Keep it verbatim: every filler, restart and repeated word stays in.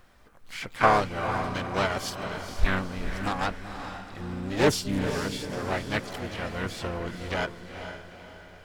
Chicago, Midwest, but apparently it's not. In this universe, they're right next to each other, so you got